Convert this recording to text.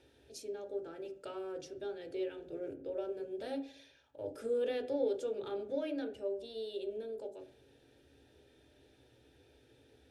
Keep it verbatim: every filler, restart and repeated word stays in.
지나고 나니까 주변 애들이랑 놀, 놀았는데 어, 그래도 좀 안 보이는 벽이 있는 것 같고